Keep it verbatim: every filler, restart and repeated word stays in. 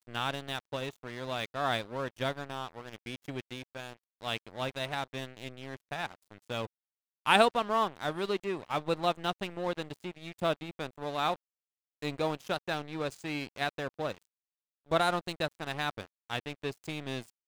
not in that place where you're like, all right, we're a juggernaut, we're going to beat you with defense, like like they have been in years past. And so I hope I'm wrong. I really do. I would love nothing more than to see the Utah defense roll out and go and shut down U S C at their place. But I don't think that's going to happen. I think this team is